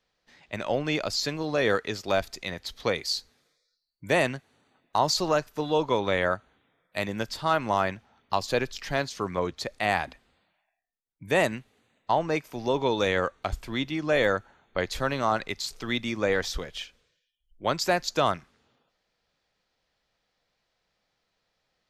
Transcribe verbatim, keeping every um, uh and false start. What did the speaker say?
and only a single layer is left in its place. Then, I'll select the logo layer, and in the timeline, I'll set its transfer mode to Add. Then, I'll make the logo layer a three D layer by turning on its three D layer switch. Once that's done,